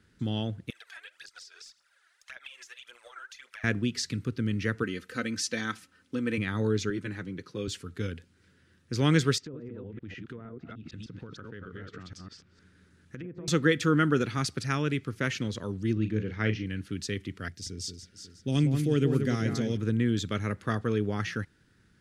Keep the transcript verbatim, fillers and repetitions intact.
small, independent businesses. That means that even one or two bad weeks can put them in jeopardy of cutting staff, limiting hours, or even having to close for good. As long as we're still able, we should go out and support our favorite restaurants. I think it's also great to remember that hospitality professionals are really good at hygiene and food safety practices. Long before there were guides all over the news about how to properly wash your hands,